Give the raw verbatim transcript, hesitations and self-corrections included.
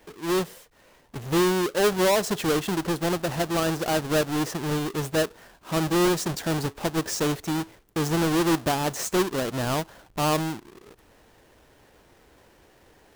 with the overall situation, because one of the headlines I've read recently is that Honduras, in terms of public safety, is in a really bad state right now. Um,